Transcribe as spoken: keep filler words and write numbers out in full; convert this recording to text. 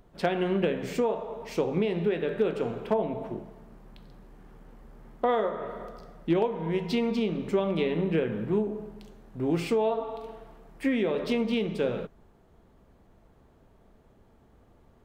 才能忍受所面对的各种痛苦。二，由于精进庄严忍辱，如说，具有精进者